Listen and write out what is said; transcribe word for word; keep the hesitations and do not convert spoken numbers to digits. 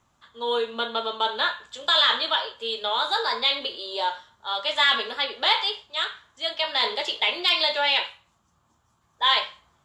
ngồi mần mần mần mần á, chúng ta làm như vậy thì nó rất là nhanh bị uh, cái da mình nó hay bị bết ý nhá. Riêng kem nền các chị đánh nhanh lên cho em. Đây,